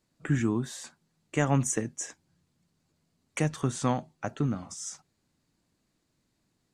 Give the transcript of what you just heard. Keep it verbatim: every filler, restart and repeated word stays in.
Pujos, quarante-sept, quatre cents à Tonneins